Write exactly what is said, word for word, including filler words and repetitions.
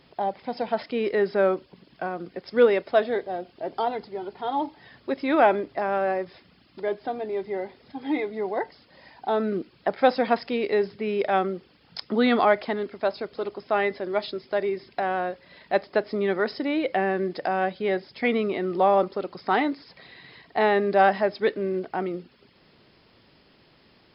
Uh, Professor Husky, is a, um, it's really a pleasure, uh, an honor to be on the panel with you. Um, uh, I've read so many of your, so many of your works. Um, uh, Professor Husky is the um, William R. Kennan Professor of Political Science and Russian Studies uh, at Stetson University, and uh, he has training in law and political science, and uh, has written, I mean,